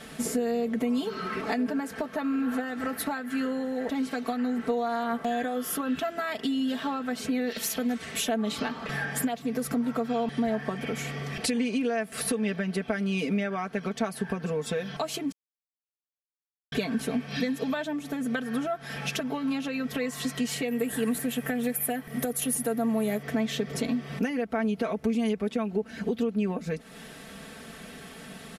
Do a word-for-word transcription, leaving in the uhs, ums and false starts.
z Gdyni. Natomiast potem we Wrocławiu część wagonów była rozłączona i jechała właśnie w stronę Przemyśla. Znacznie to skomplikowało moją podróż. Czyli ile w sumie będzie Pani miała tego czasu podróży? Osiem pięciu, więc uważam, że to jest bardzo dużo, szczególnie, że jutro jest Wszystkich Świętych i myślę, że każdy chce dotrzeć do domu jak najszybciej. Na ile Pani to opóźnienie pociągu utrudniło życie?